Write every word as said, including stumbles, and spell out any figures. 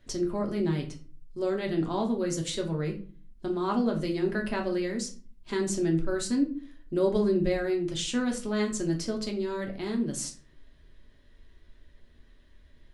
and courtly knight, learned in all the ways of chivalry, the model of the younger cavaliers, handsome in person, noble in bearing, the surest lance in the tilting yard, and the